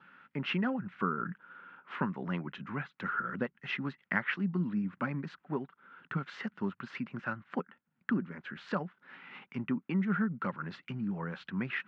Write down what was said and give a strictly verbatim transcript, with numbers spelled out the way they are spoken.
and she now inferred, from the language addressed to her, that she was actually believed by Miss Gwilt to have set those proceedings on foot to advance herself and to injure her governess in your estimation.